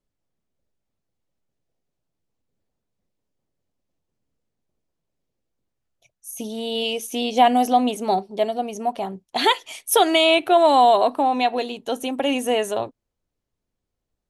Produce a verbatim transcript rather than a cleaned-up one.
Sí, sí, ya no es lo mismo, ya no es lo mismo que antes. Soné como, como mi abuelito, siempre dice eso.